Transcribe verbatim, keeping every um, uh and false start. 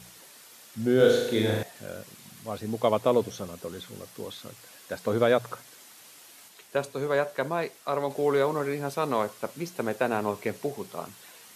myöskin. Varsin mukavat aloitussanat oli sulla tuossa. Tästä on hyvä jatkaa. Tästä on hyvä jatkaa. Mä arvon kuulija unohdin ihan sanoa, että mistä me tänään oikein puhutaan.